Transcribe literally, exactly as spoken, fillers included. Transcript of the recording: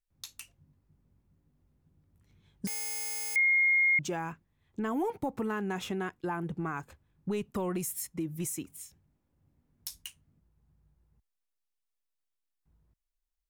Abuja na one popular national landmark where tourists dey visit.